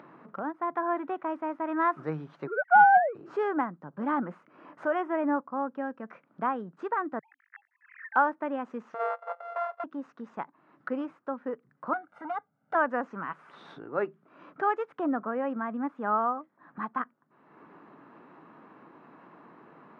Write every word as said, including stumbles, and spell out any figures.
コンサートホールで開催されます。ぜひ来て。シューマンとブラームスそれぞれの交響曲だいいちばんとオーストリア出身指揮者クリストフ・コンツが登場します。すごい。当日券のご用意もありますよ。また